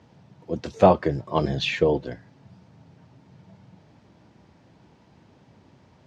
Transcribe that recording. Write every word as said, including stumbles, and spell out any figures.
with the falcon on his shoulder.